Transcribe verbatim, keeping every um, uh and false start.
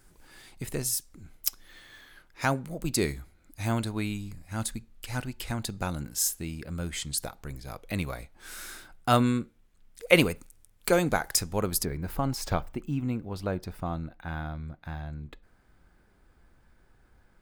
if there's how what we do, how do we how do we how do we counterbalance the emotions that brings up? Anyway, um, anyway, going back to what I was doing, the fun stuff. The evening was loads of fun, um, and